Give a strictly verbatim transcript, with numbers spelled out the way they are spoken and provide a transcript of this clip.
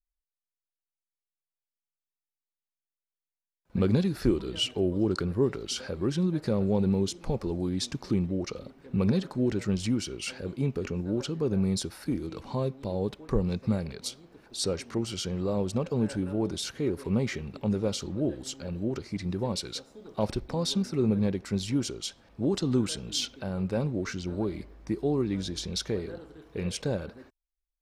Magnetic filters or water converters have recently become one of the most popular ways to clean water. Magnetic water transducers have impact on water by the means of field of high-powered permanent magnets. Such processing allows not only to avoid the scale formation on the vessel walls and water heating devices. After passing through the magnetic transducers, water loosens and then washes away the already existing scale. Instead,